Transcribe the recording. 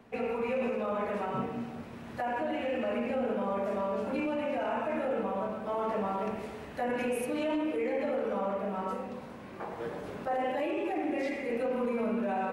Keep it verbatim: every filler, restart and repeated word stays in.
இருக்கக்கூடிய ஒரு மாவட்டமாக, தற்கொலைகள் மறைந்த ஒரு மாவட்டமாக, குடிமனைக்கு ஆட்பட்ட ஒரு மாவட்டமாக, தன்னுடைய சுயம் இழந்த ஒரு மாவட்டமாக, பல கைக்கண்கள் இருக்கக்கூடிய ஒன்றாக